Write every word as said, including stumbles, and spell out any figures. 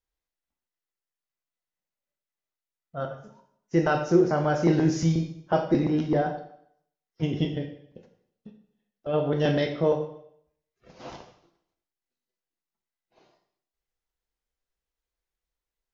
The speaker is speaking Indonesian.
Ah, si Natsu sama si Lucy Aprilia. Oh, punya Neko.